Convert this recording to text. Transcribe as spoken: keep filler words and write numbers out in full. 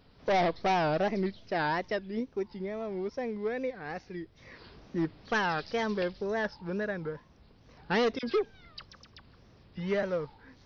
Wah parah nih, cacat nih kucingnya mah musang gua nih asli. Dipakai sampai puas beneran gua. Ayo cium cium. Iya loh.